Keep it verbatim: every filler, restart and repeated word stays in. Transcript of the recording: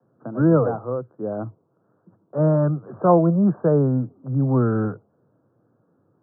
Kind of really? Got hooked, yeah. And so when you say you were